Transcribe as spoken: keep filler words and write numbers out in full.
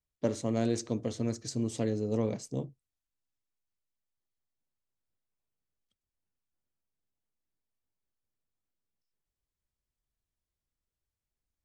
personales con personas que son usuarios de drogas, ¿no?